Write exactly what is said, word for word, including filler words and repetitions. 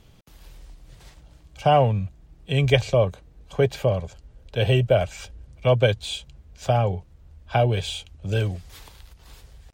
Rhawn, Ungellog, Chwitffordd, Deheubarth, Roberts, Thaw, Hawys, Dduw.